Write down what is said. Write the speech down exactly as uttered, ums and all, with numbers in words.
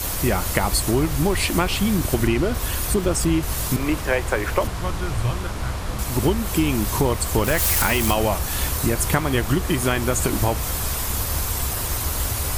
ja, gab es wohl Maschinenprobleme, sodass sie nicht rechtzeitig stoppen konnte, sondern Grund ging kurz vor der Kaimauer. Jetzt kann man ja glücklich sein, dass da überhaupt